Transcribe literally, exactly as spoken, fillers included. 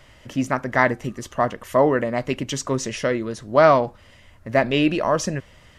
He's not the guy to take this project forward. And I think it just goes to show you as well that maybe Arsene